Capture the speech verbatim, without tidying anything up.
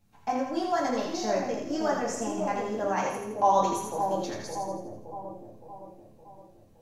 And we want to make sure that you understand how to utilize all these cool features.